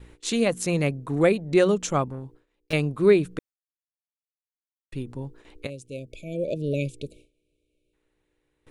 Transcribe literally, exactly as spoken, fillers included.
She had seen a great deal of trouble and grief people as their power of life declined.